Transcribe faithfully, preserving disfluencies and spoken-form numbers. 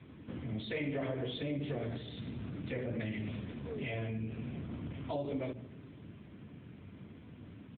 You know, same driver, same trucks, different name, and ultimately.